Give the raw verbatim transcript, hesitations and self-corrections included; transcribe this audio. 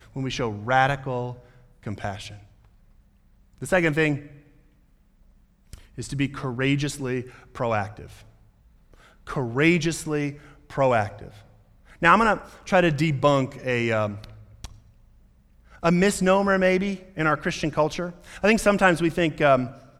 when we show radical compassion. The second thing is to be courageously proactive. Courageously proactive. Now, I'm going to try to debunk a, um, a misnomer maybe in our Christian culture. I think sometimes we think um,